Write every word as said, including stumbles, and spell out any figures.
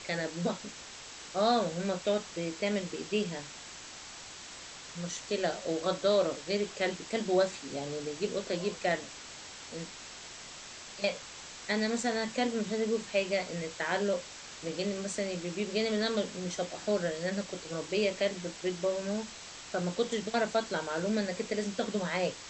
كان ابنها اه هما بتقعد تعمل بايديها. مشكلة وغدارة غير الكلب، كلب وفي يعني اللي يجيب قطة يجيب كلب. إيه، انا مثلا الكلب مش عايزه اجيبه في حاجه ان التعلق بجانب مثلا البيبي بجانب ان انا م- مش هبقى حره، لان انا كنت مربيه كلب في بيت بابا وماما، فما كنتش بعرف اطلع. معلومه انك انت لازم تاخده معاك